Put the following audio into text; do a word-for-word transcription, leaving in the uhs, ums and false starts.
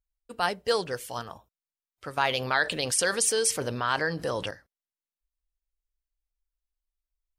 by Builder Funnel, providing marketing services for the modern builder.